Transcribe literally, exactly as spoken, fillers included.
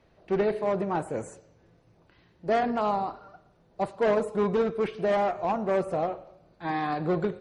today for the masses. Then uh, of course Google pushed their own browser, uh, Google